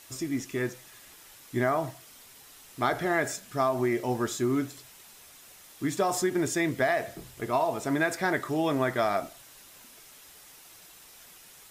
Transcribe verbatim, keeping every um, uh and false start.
See these kids, you know, my parents probably oversoothed. We used to all sleep in the same bed, like all of us. I mean, that's kind of cool and like a